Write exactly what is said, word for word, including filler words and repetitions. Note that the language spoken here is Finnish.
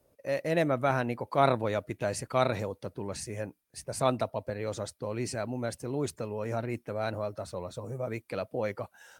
enemmän vähän niin kuin karvoja pitäisi ja karheutta tulla siihen sitä santapaperiosastoa lisää. Mun mielestä se luistelu on ihan riittävä N H L-tasolla, se on hyvä vikkelä poika,